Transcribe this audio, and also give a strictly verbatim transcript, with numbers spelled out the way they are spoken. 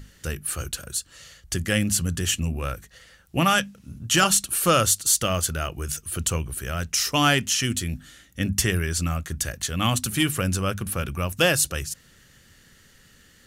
date photos to gain some additional work. When I just first started out with photography, I tried shooting interiors and architecture and asked a few friends if I could photograph their space.